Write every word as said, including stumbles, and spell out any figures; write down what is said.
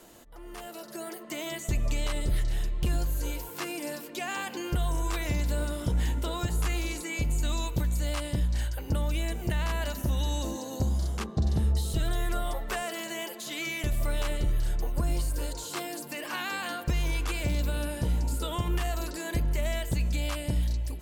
I'm never gonna dance again. Guilty feet have got no rhythm. Though it's easy to pretend, I know you're not a fool. Should've known better than to cheat a friend and waste the chance that I've been given. So I'm never gonna dance again.